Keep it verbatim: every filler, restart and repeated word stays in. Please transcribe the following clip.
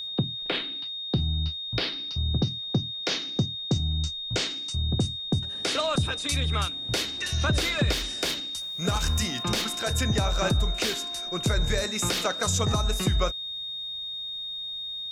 Los, verzieh dich, Mann! Verzieh dich! Nachti, du bist dreizehn Jahre alt und kiffst. Und wenn wir ehrlich sind, sagt das schon alles über